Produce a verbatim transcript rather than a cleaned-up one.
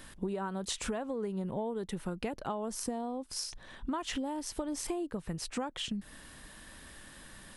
We are not traveling in order to forget ourselves, much less for the sake of instruction.